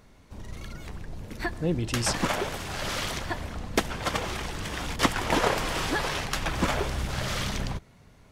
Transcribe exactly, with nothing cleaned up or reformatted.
Hey, B Ts.